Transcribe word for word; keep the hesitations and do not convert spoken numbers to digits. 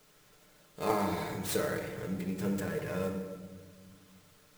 Ah, I'm sorry. I'm getting tongue-tied. Uh,